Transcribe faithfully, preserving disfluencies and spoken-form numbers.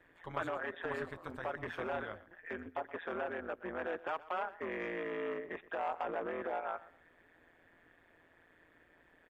¿Cómo, bueno, se, ¿cómo se gesta esta parque solar? El parque solar en la primera etapa eh, está a la vera